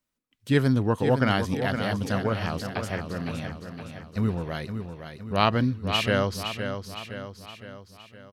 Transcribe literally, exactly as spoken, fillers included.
given the work of organizing at the Amazon warehouse outside of Birmingham. And we were right. Robin, Michelle, Michelle, Michelle, Michelle.